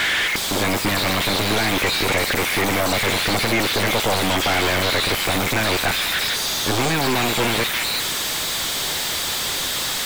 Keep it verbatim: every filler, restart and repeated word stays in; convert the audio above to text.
Usein nyt minä sanon sen kuin länketty-rekryttiin, nimenomaan se rikkomassa vilkkuisen koko homman päälle ja rekryttää myös näitä. Ja nimenomaan niin kuin